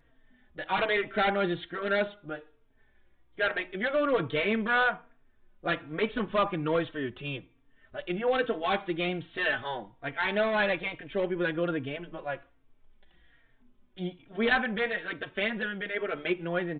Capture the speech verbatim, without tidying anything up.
The automated crowd noise is screwing us, but you gotta make, if you're going to a game, bro, like, make some fucking noise for your team. Like, if you wanted to watch the game, sit at home. Like, I know I, I can't control people that go to the games, but, like, we haven't been, like, the fans haven't been able to make noise in